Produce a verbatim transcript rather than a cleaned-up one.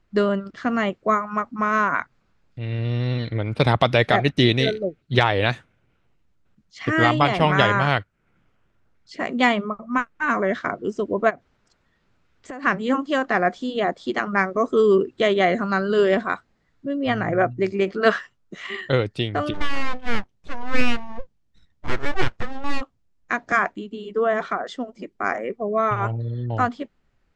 เดินข้างในกว้างมากอืมเหมือนสถาปัตยกรรมๆแบบที่จีนนี่เดินหลงใหญ่นะตึกใช่รามบ้านช่องใหญ่ใหญ่มากมากใช่ใหญ่มากๆเลยค่ะรู้สึกว่าแบบสถานที่ท่องเที่ยวแต่ละที่อ่ะที่ดังๆก็คือใหญ่ๆทั้งนั้นเลยค่ะไม่มีอือันไหนแบบเล็มกๆเลย เออจริง ต้องจริงเดินแบบทั้งวันแล้วก็แบบต้องเลือกอากาศดีๆด้วยค่ะช่วงที่ไปเพราะว่าอ๋อตอนที่